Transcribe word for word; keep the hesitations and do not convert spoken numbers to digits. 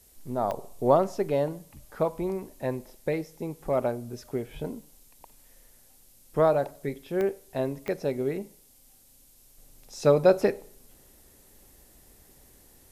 Now, once again, copying and pasting product description, product picture and category. So that's it.